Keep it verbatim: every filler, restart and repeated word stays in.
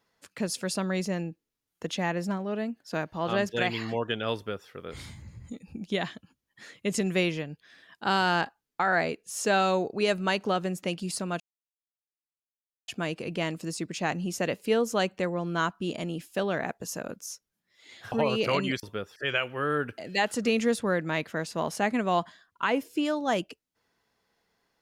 because for some reason the chat is not loading, so I apologize. I'm blaming but I... Morgan Elsbeth for this. Yeah, it's invasion. Uh, all right, so we have Mike Lovins. Thank you so much, Mike, again for the super chat, and he said it feels like there will not be any filler episodes. Oh, Three, don't and... use Elizabeth. Say that word. That's a dangerous word, Mike. First of all, second of all, I feel like